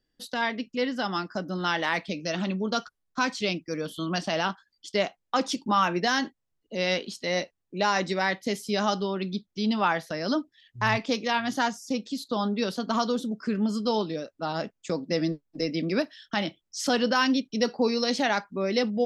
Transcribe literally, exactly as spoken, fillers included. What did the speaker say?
gösterdikleri zaman kadınlarla erkekleri, hani burada kaç renk görüyorsunuz? Mesela işte açık maviden e, işte laciverte, siyaha doğru gittiğini varsayalım. Erkekler mesela sekiz ton diyorsa, daha doğrusu bu kırmızı da oluyor daha çok, demin dediğim gibi. Hani sarıdan gitgide koyulaşarak böyle